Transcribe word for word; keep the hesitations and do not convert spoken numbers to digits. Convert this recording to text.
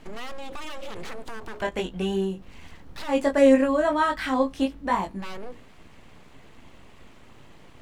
หน้านี้ก็ยังเห็นทำตาปกติดีใครจะไปรู้ล่ะว่าเขาคิดแบบนั้น